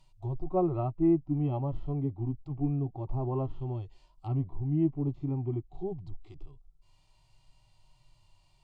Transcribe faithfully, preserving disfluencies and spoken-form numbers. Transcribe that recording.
গতকাল রাতে তুমি আমার সঙ্গে গুরুত্বপূর্ণ কথা বলার সময় আমি ঘুমিয়ে পড়েছিলাম বলে খুব দুঃখিত।